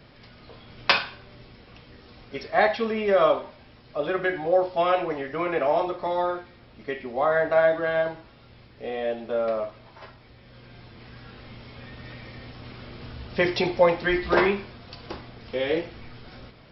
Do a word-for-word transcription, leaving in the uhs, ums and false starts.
It's actually uh, a little bit more fun when you're doing it on the car. You get your wiring diagram, and uh, fifteen point three three, okay.